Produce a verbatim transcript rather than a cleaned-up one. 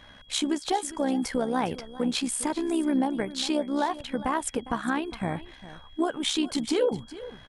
She was just going to alight when she suddenly remembered she had left her basket behind her. What was she to do?